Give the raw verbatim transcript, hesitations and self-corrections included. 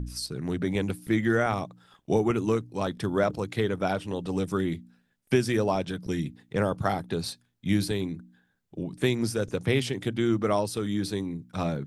and we began to figure out what would it look like to replicate a vaginal delivery physiologically in our practice using things that the patient could do, but also using uh,